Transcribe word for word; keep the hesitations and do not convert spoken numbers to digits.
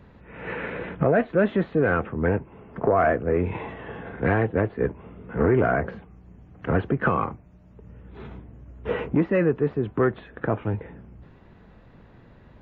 Well, let's let's just sit down for a minute, quietly. That that's it. Relax. Let's be calm. You say that this is Bert's cufflink?